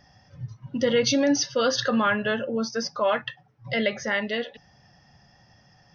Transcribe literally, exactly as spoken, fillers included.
The regiment's first commander was the Scot Alexander.